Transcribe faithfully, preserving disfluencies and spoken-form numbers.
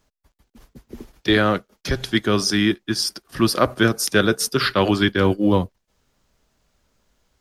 Der Kettwiger See ist flussabwärts der letzte Stausee der Ruhr.